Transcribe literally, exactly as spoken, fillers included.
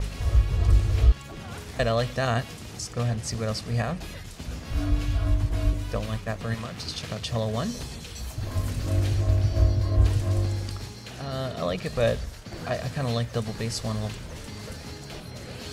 And I like that. Let's go ahead and see what else we have. Don't like that very much. Let's check out Cello one. Uh, I like it, but I, I kind of like double bass one a little